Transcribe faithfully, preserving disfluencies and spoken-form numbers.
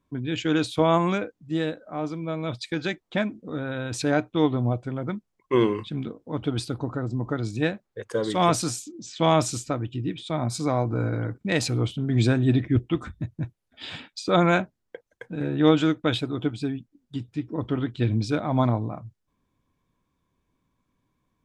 diye şöyle soğanlı diye ağzımdan laf çıkacakken e, seyahatte olduğumu hatırladım. Hı. Şimdi otobüste kokarız mokarız diye. E tabii ki. Soğansız, soğansız tabii ki deyip soğansız aldık. Neyse dostum bir güzel yedik yuttuk. Sonra e, yolculuk başladı. Otobüse gittik oturduk yerimize. Aman Allah'ım.